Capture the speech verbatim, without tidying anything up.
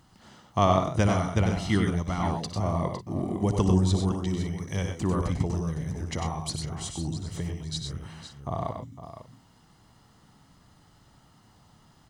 uh, that, I, that I'm hearing about uh, what the Lord is at work doing uh, through our people in their, in their jobs and their schools and their families and their, uh, uh,